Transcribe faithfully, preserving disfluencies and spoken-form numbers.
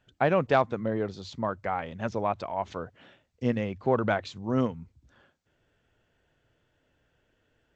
I don't doubt that Mariota's a smart guy and has a lot to offer in a quarterback's room.